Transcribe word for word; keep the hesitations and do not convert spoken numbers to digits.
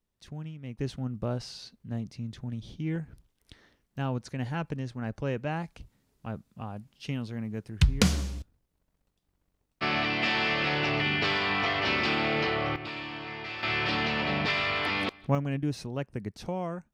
twenty, make this one bus nineteen twenty here. Now what's going to happen is when I play it back, my uh, channels are going to go through here. What I'm going to do is select the guitar,